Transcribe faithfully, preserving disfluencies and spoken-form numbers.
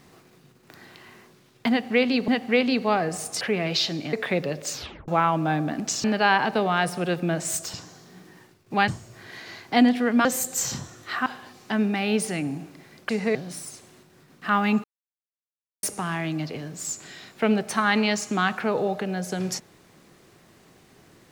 And it really, it really was creation in the credits, wow moment, that I otherwise would have missed. One, and it reminds how amazing to her is, how inspiring it is, from the tiniest microorganism to